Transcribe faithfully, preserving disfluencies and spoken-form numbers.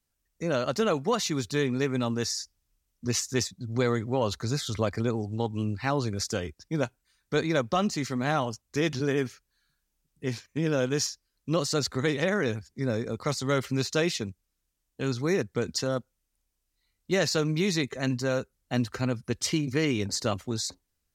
you know, I don't know what she was doing living on this, this, this, where it was, because this was like a little modern housing estate, you know. But, you know, Bunty from House did live in, you know, this not such great area, you know, across the road from the station. It was weird. But, uh, yeah, so music and, uh, and kind of the T V and stuff was,